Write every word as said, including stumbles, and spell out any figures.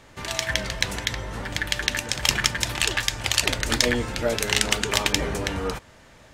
One thing you can try doing on the